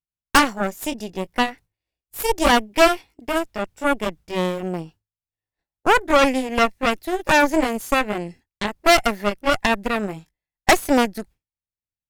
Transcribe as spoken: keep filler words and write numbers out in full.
Axɔ sidi ɖeka. Sidia ge ɖe tɔtrɔ geɖe me. Woɖoli le ƒe two thousand seven akpe eve kple adre me esime du